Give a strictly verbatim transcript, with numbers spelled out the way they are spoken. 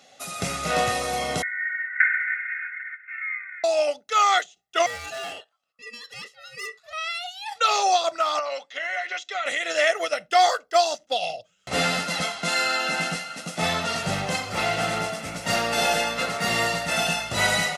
Oh, gosh! Don't... No, I'm not okay. I just got hit in the head with a dark golf ball.